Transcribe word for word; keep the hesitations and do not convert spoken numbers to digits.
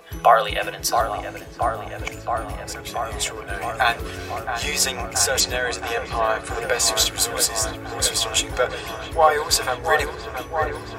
barley evidence, barley evidence, barley evidence, barley evidence, barley extraordinary, and using certain areas of the empire for the best use of resources, resource. But what I also found really